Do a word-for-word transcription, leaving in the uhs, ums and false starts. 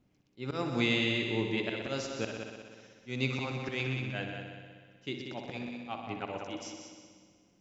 Even we would be at first the unicorn drink that keeps popping up in our feeds.